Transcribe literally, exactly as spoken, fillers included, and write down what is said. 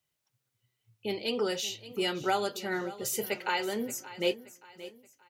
In English, the umbrella term Pacific Islands may